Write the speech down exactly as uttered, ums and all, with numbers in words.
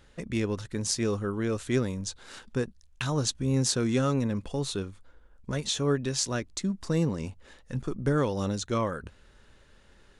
might be able to conceal her real feelings, but Alice, being so young and impulsive, might show her dislike too plainly and put Beryl on his guard.